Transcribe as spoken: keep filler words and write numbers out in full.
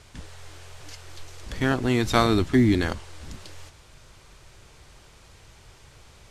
Apparently it's out of the preview now.